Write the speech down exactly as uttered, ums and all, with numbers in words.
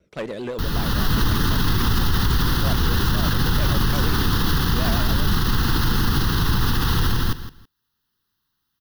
played it a little bit like that. Yeah,